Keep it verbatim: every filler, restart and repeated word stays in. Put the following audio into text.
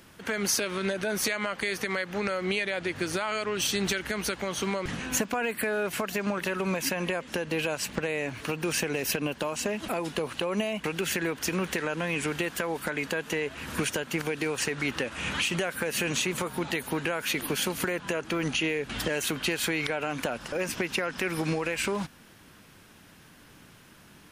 Începem să ne dăm seama că este mai bună mierea decât zahărul și încercăm să consumăm. Se pare că foarte multe lume se îndreaptă deja spre produsele sănătoase, autohtone. Produsele obținute la noi în județ au o calitate gustativă deosebită. Și dacă sunt și făcute cu drag și cu suflet, atunci succesul e garantat. În special Târgu Mureșu.